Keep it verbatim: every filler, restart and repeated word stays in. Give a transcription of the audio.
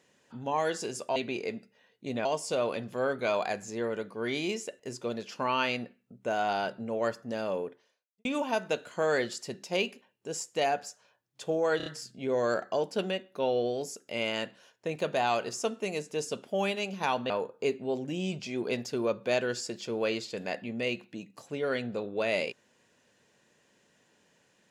Mars is maybe, you know, also in Virgo at zero degrees is going to trine the North Node. Do you have the courage to take the steps towards your ultimate goals and think about if something is disappointing, how you know, it will lead you into a better situation that you may be clearing the way?